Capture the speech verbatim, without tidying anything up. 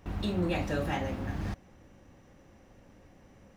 อินมึงอยากเจอแฟนอะไรกูนะ